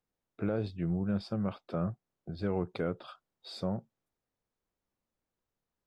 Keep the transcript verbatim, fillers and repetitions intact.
Place du Moulin Saint-Martin, zéro quatre, cent